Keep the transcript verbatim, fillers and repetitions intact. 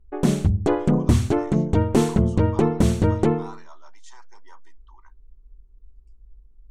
Nicolas cresce come suo padre va in mare alla ricerca di avventure.